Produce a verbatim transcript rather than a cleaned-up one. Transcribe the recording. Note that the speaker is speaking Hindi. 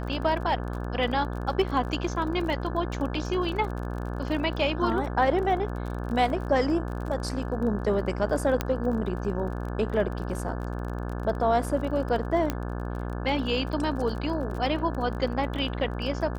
है बार बार, और है ना अभी हाथी के सामने मैं तो बहुत छोटी सी हुई ना, तो फिर मैं क्या ही बोलूं। हाँ, अरे मैंने मैंने कल ही मछली को घूमते हुए देखा था, सड़क पे घूम रही थी वो एक लड़की के साथ। बताओ ऐसा भी कोई करता है? मैं यही तो मैं बोलती हूँ, अरे वो बहुत गंदा ट्रीट करती है सब,